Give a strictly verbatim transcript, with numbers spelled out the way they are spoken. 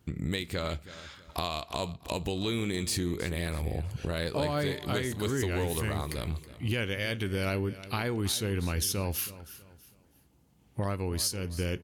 make a uh, a, a balloon into an animal, right? Like oh, I, the, with, I agree. with the world think, around them. Yeah, to add to that, I would I always say to myself, or I've always said that